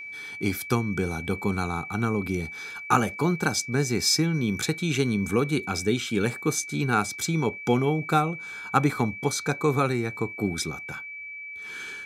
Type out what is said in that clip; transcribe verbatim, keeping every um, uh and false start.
I v tom byla dokonalá analogie, ale kontrast mezi silným přetížením v lodi a zdejší lehkostí nás přímo ponoukal, abychom poskakovali jako kůzlata.